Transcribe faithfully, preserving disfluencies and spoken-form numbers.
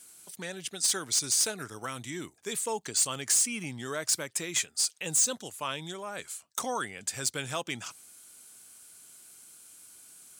Management services centered around you. They focus on exceeding your expectations and simplifying your life. Corient has been helping